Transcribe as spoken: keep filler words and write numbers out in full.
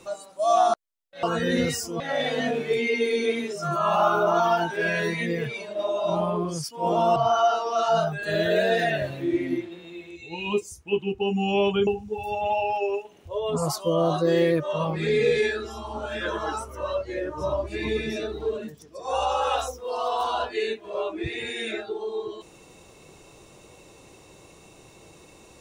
Слава Тобі, слава Тобі. Господу помолимо. Господи, помилуй, Господи, помилуй, Господи, помилуй.